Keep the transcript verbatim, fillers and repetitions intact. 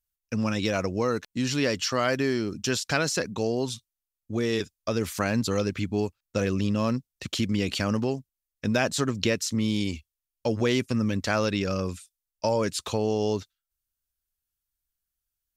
and when I get out of work, usually I try to just kind of set goals with other friends or other people that I lean on to keep me accountable. And that sort of gets me away from the mentality of, oh, it's cold.